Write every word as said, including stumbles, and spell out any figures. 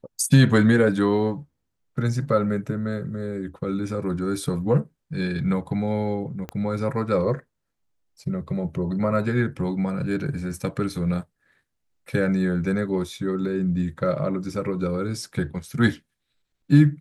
Sí, pues mira, yo principalmente me, me dedico al desarrollo de software, eh, no como, no como desarrollador, sino como product manager. Y el product manager es esta persona que a nivel de negocio le indica a los desarrolladores qué construir. Y